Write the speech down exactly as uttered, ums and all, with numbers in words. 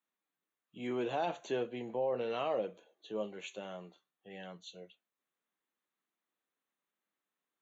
"You would have to have been born an Arab to understand," he answered.